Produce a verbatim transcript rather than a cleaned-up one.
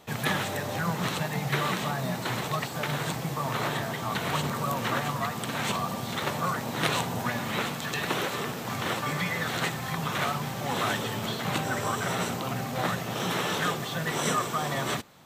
Best get zero percent A P R financing plus seven fifty bonus cash on twenty twelve Ram Lightning models. Hurry, you know Ram today. E V A upgraded fuel economy four by twos. They're for a limited warranty. zero percent A P R financing.